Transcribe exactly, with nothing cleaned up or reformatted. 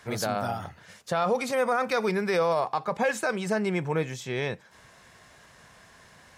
그렇습니다. 자, 호기심 해봐 함께하고 있는데요. 아까 팔삼이사 님이 보내주신